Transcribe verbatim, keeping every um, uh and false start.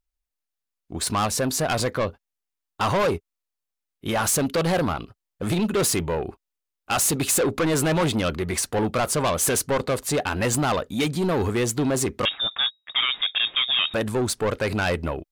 Usmál jsem se a řekl, ahoj, já jsem Todd Herman, vím, kdo jsi, Bo. Asi bych se úplně znemožnil, kdybych spolupracoval se sportovci a neznal jedinou hvězdu mezi pro... ve dvou sportech najednou.